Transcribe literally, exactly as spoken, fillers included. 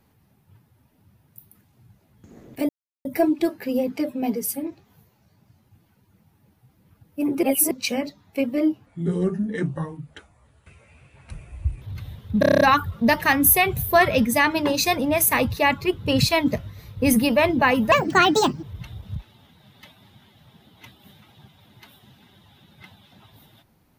Welcome to Creative Medicine. In this lecture, we will learn about the consent for examination in a psychiatric patient is given by the guardian.